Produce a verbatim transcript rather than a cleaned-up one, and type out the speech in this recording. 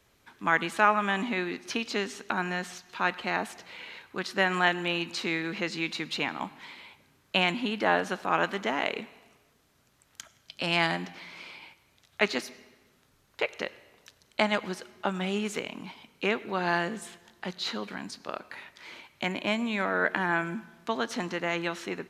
Marty Solomon, who teaches on this podcast, which then led me to his YouTube channel. And he does a thought of the day. And I just picked it. And it was amazing. It was a children's book. And in your um, bulletin today, you'll see the